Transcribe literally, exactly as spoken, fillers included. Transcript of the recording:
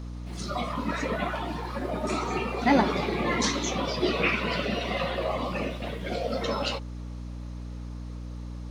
Vai lá.